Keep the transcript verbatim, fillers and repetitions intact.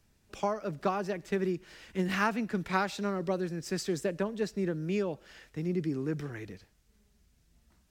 part of God's activity in having compassion on our brothers and sisters that don't just need a meal, they need to be liberated.